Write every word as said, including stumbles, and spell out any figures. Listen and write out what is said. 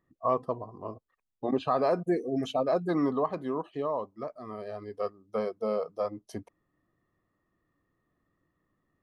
اه طبعا اه. ومش على قد ومش على قد ان الواحد يروح يقعد، لا انا يعني ده ده ده ده انت